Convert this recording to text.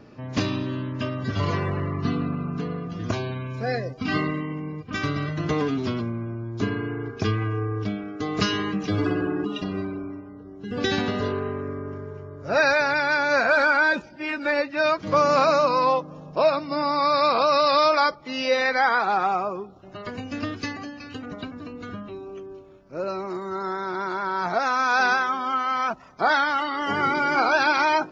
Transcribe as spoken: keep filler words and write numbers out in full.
Hey. Así me lloró como la piedra.